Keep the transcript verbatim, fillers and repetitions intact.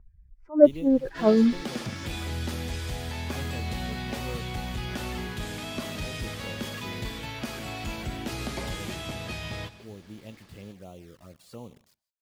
Solitude at home. For the entertainment value of Sony's.